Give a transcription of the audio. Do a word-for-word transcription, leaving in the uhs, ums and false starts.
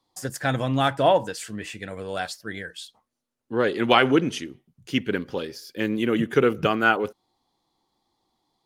that's kind of unlocked all of this for Michigan over the last three years. Right. And why wouldn't you keep it in place? And, you know, you could have done that with